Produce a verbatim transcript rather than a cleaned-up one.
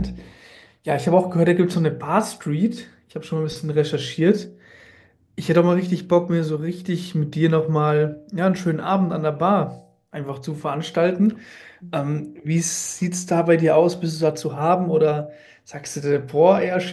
Ja, ich habe auch gehört, da gibt es so eine Bar Street. Ich habe schon mal ein bisschen recherchiert. Ich hätte auch mal richtig Bock, mir so richtig mit dir nochmal ja, einen schönen Abend an der Bar einfach zu veranstalten. Ähm, wie sieht es da bei dir aus? Bist du da zu haben oder sagst du, dir, boah, eher